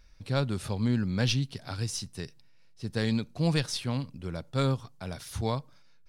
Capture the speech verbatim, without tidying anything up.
cas de formule magique à réciter. C'est à une conversion de la peur à la foi